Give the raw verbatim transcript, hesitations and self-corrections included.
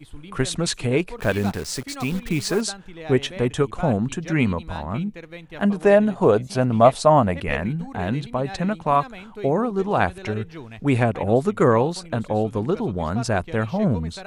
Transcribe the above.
Christmas cake cut into sixteen pieces, which they took home to dream upon, and then hoods and muffs on again, and by ten o'clock, or a little after, we had all the girls and all the little ones at their homes.